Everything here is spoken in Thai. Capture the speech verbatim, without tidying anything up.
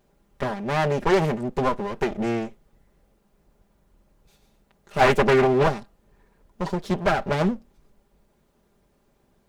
ก่อนหน้านี้ก็ยังเห็นเป็นตัวปกติดีใครจะไปรู้อ่ะว่าเขาคิดแบบนั้น